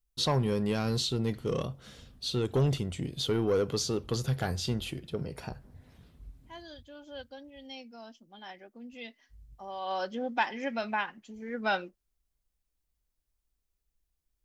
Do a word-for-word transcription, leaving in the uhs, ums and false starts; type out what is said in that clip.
少女的尼安是那个是宫廷剧，所以我也不是不是太感兴趣，就没看。它是就是根据那个什么来着？根据呃，就是版日本版，就是日本